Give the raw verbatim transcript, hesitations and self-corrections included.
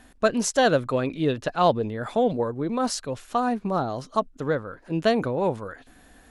But instead of going either to Albany or homeward, we must go five miles up the river, and then go over it.